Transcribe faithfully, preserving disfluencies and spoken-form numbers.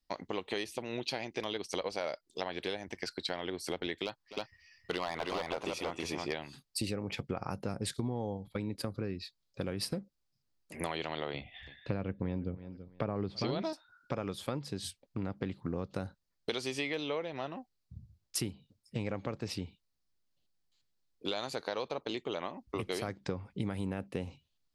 Por lo que he visto, mucha gente no le gustó, la, o sea, la mayoría de la gente que escuchaba no le gustó la película, pero imagínate, pero imagínate la plata que se hicieron. Se hicieron mucha plata, es como Five Nights at Freddy's, ¿te la viste? No, yo no me lo vi. Te la recomiendo. Para los fans, ¿sí, buena? Para los fans es una peliculota. Pero sí sigue el lore, mano. Sí, en gran parte sí. Le van a sacar otra película, ¿no? Por lo Exacto, imagínate.